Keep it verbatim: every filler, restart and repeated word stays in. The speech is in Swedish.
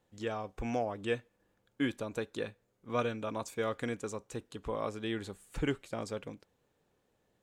ligga på mage utan täcke varenda natt, för jag kunde inte ens ha täcke på. Alltså det gjorde så fruktansvärt ont.